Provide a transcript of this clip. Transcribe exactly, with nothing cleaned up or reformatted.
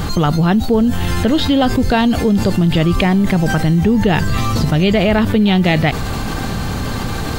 Pelabuhan pun terus dilakukan untuk menjadikan Kabupaten Duga sebagai daerah penyangga daerah